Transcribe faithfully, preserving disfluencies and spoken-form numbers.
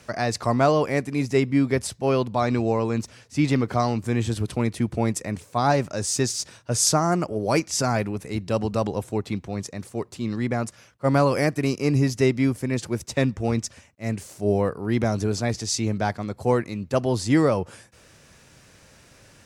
As Carmelo Anthony's debut gets spoiled by New Orleans, C J McCollum finishes with twenty-two points and five assists. Hassan Whiteside with a double-double of fourteen points and fourteen rebounds. Carmelo Anthony in his debut finished with ten points and four rebounds. It was nice to see him back on the court in double zero.